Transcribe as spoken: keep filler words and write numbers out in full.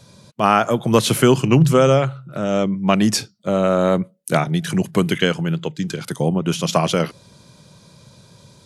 Maar ook omdat ze veel genoemd werden, uh, maar niet, uh, ja, niet genoeg punten kregen om in de top tien terecht te komen. Dus dan staan ze er